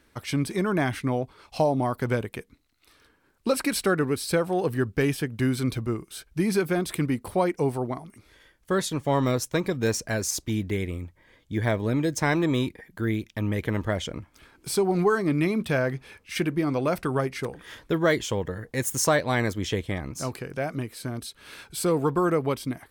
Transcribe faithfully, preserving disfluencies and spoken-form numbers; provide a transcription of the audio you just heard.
Productions International hallmark of etiquette. Let's get started with several of your basic do's and taboos. These events can be quite overwhelming. First and foremost, think of this as speed dating. You have limited time to meet, greet, and make an impression. So when wearing a name tag, should it be on the left or right shoulder? The right shoulder. It's the sight line as we shake hands. Okay, that makes sense. So, Roberta, what's next?